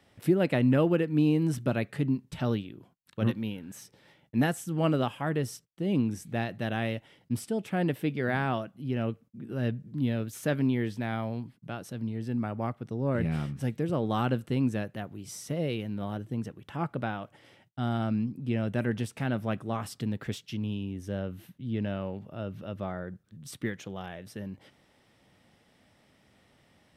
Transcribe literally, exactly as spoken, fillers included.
I feel like I know what it means, but I couldn't tell you what mm-hmm. it means. And that's one of the hardest things that, that I am still trying to figure out, you know, uh, you know, seven years now, about seven years in my walk with the Lord. Yeah. It's like, there's a lot of things that, that we say and a lot of things that we talk about, um, you know, that are just kind of like lost in the Christianese of, you know, of, of our spiritual lives. And